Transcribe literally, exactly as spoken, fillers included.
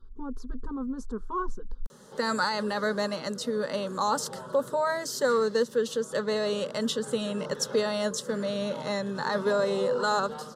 What's become of Mister Fawcett? Um, I have never been into a mosque before, so this was just a very interesting experience for me, and I really loved